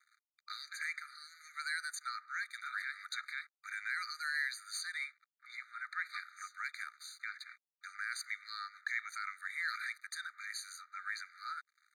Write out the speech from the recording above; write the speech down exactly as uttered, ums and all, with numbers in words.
I'll take a home over there that's not brick, and then the other one's okay. But in other areas of the city, you want a brick house. A brick house. Gotcha. Don't ask me why I'm okay with that over here on Hank the Tenant basis of the reason why.